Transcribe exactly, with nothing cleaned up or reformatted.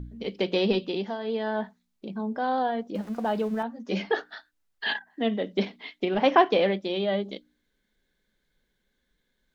Chị, chị thì chị hơi ờ, chị không có chị không có bao dung lắm chị nên là chị chị thấy khó chịu rồi chị, ờ, chị